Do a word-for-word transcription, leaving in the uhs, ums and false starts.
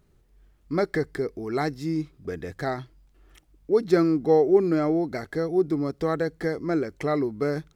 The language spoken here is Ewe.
mekeke o la dzi gbe ɖeka. Wodze ŋgɔ wo nɔewo gake wo dometɔ aɖeke mele klalo be